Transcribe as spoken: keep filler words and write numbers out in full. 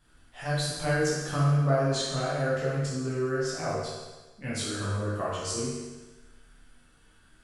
Perhaps the pirates have come by this cry are trying to lure us out, answered her mother cautiously.